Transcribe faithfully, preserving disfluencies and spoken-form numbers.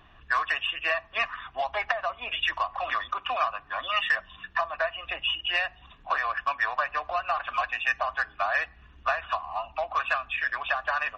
比如这期间，因为我被带到异地去管控，有一个重要的原因是，他们担心这期间会有什么，比如外交官呐、啊、什么这些到这里来来访，包括像去刘霞家那种